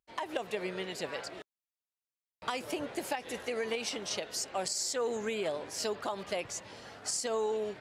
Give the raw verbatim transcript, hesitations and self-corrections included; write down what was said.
I've loved every minute of it. I think the fact that the relationships are so real, so complex, so